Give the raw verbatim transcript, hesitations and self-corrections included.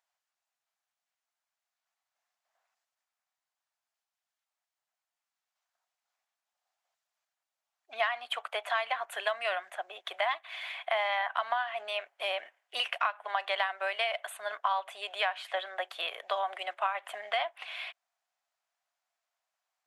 Yani çok detaylı hatırlamıyorum tabii ki de. Ee, ama hani e, ilk aklıma gelen böyle sanırım altı yedi yaşlarındaki doğum günü partimde